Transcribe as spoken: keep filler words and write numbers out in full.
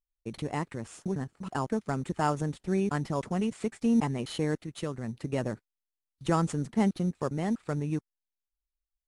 married to actress Gwyneth Paltrow from two thousand three until twenty sixteen, and they share two children together. Johnson's penchant for men from the U